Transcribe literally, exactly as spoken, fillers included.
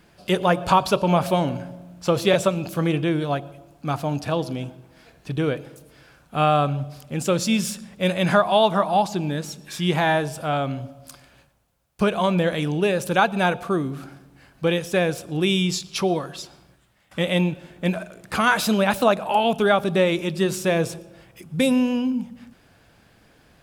it like pops up on my phone. So if she has something for me to do, like my phone tells me to do it. Um, and so she's, in, in her all of her awesomeness, she has um, put on there a list that I did not approve, but it says Lee's chores. And, and, and constantly, I feel like all throughout the day, it just says, bing,